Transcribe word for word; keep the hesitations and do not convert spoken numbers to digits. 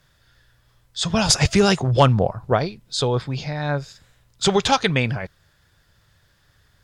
So what else? I feel like one more, right? So if we have, so we're talking main high.